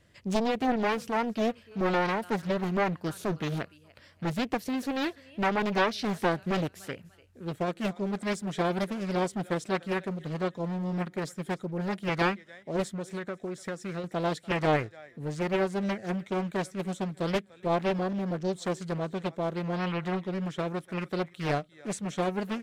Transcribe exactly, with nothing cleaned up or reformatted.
जिन्हें उलमा इस्लाम के मौलाना फजल रहमान को सौंपी है। मज़ीद तफसील सुनिए नामा निगाह शहजाद मलिक से। वफाकी हुकूमत ने इस मुशावरे के इजलास में फैसला किया कि मुत्तहिदा कौमी मूवमेंट के इस्तीफे कबूल न किया जाए और इस मसले का कोई सियासी हल तलाश किया जाए। वज़ीर आज़म ने एम क्यू एम के इस्तीफे से मुतालिक पार्लियामान में मौजूद सियासी जमातों के पार्लिमानी लीडरों को भी मुशावरत के लिए तलब किया। इस मुशावरती